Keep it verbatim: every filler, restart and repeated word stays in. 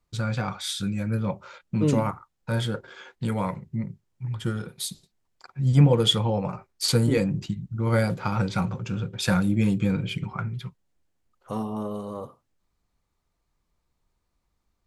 山下十年那种那么嗯，抓，但是你往嗯嗯就是 emo 的时候嘛，深夜你听，你会发现它很上头，就是想一遍一遍的循环那种。啊。